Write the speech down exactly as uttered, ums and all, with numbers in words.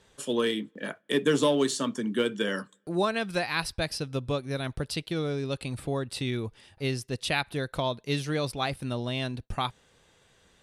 hopefully it, there's always something good there. One of the aspects of the book that I'm particularly looking forward to is the chapter called Israel's Life in the Land, Prophet